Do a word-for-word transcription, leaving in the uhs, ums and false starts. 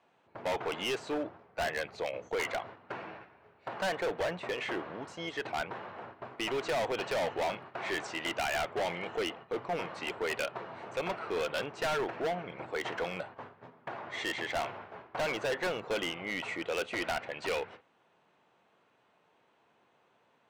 包括耶稣担任总会长。但这完全是无稽之谈。比如教会的教皇是极力打压光明会和共济会的，怎么可能加入光明会之中呢？事实上，当你在任何领域取得了巨大成就，